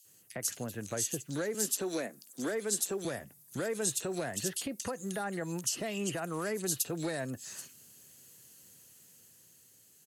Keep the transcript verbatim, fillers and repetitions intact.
Excellent advice. Just Ravens to win. Ravens to win. Ravens to win. Just keep putting down your change on Ravens to win.